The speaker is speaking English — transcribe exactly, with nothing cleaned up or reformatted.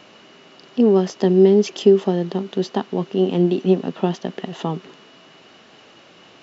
it was the man's cue for the dog to start walking and lead him across the platform